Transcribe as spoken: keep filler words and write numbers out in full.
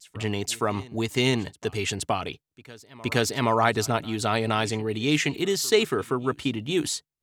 originates from within the patient's body. Because M R I does not use ionizing radiation, it is safer for repeated use.